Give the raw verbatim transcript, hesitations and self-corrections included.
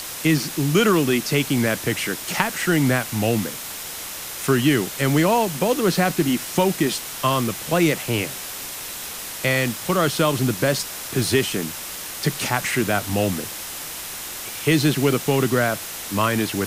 is literally taking that picture, capturing that moment for you. And we all, both of us have to be focused on the play at hand and put ourselves in the best position to capture that moment. His is with a photograph, mine is with